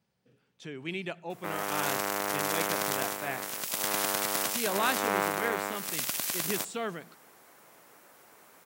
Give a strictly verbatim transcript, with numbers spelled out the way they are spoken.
too. We need to open our eyes and wake up to that fact. See, Elisha was aware of something that his servant